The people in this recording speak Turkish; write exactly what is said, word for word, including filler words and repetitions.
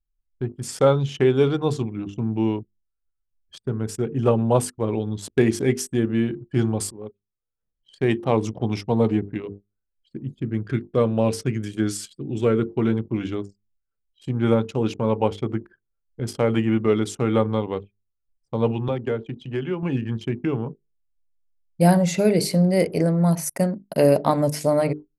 Peki sen şeyleri nasıl buluyorsun? Bu işte mesela Elon Musk var. Onun SpaceX diye bir firması var. Şey tarzı konuşmalar yapıyor. İşte iki bin kırkta Mars'a gideceğiz. İşte uzayda koloni kuracağız. Şimdiden çalışmana başladık vesaire gibi böyle söylemler var. Sana bunlar gerçekçi geliyor mu? İlgini çekiyor mu? Yani şöyle şimdi Elon Musk'ın e, anlatılana göre